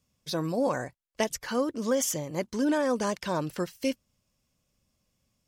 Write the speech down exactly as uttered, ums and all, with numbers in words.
or more. That's code LISTEN at Blue Nile dot com for fifty.